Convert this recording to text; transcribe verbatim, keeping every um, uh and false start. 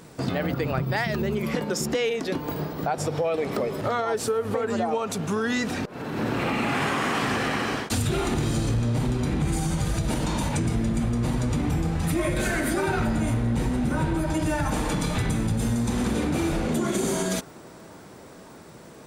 and everything like that, and then you hit the stage, and that's the boiling point. All right, so everybody, you want to breathe?